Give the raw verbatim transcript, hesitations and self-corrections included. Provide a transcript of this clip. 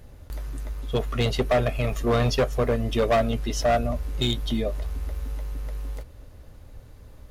Sus principales influencias fueron Giovanni Pisano y Giotto.